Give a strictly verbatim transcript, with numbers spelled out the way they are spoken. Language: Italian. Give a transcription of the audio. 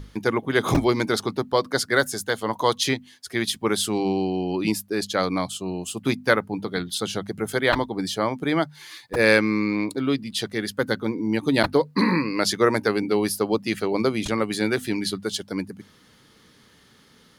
interloquire con voi mentre ascolto il podcast. Grazie Stefano Cocci, scrivici pure su, Insta, cioè, no, su, su Twitter, appunto, che è il social che preferiamo, come dicevamo prima. Ehm, lui dice che rispetto al con- mio cognato, ma sicuramente avendo visto What If e WandaVision, la visione del film risulta certamente più